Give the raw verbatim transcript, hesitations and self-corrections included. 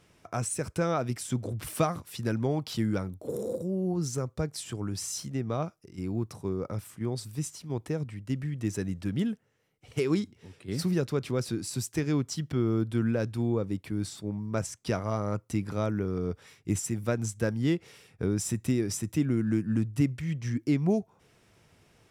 à certains avec ce groupe phare finalement qui a eu un gros impact sur le cinéma et autres euh, influences vestimentaires du début des années deux mille. Et oui, Ok. souviens-toi, tu vois, ce, ce stéréotype euh, de l'ado avec euh, son mascara intégral euh, et ses Vans damier, euh, c'était, c'était le, le- le début du emo.